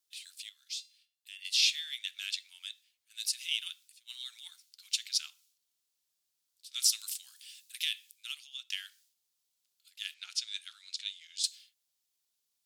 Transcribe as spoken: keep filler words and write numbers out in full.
your viewers. And it's sharing that magic moment and then saying, hey, you know what, if you want to learn more, go check us out. So that's number four. And again, not a whole lot there. Again, not something that everyone's going to use.